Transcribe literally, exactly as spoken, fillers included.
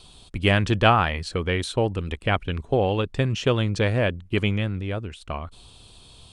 began to die, so they sold them to Captain Cole at ten shillings a head, giving in the other stock.